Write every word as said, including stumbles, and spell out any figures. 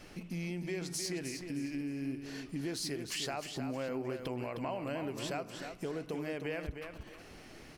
E em vez de ser, em vez de ser fechado, como é o leitão normal, não é? Fechado, é o leitão é aberto.